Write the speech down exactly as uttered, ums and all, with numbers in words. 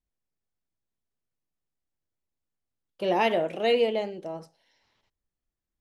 Claro, re violentos.